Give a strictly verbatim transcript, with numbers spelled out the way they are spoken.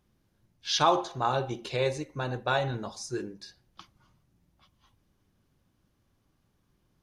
Schaut mal, wie käsig meine Beine noch sind.